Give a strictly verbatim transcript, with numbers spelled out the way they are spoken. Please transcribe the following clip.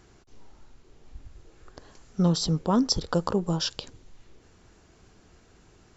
носим панцирь как рубашки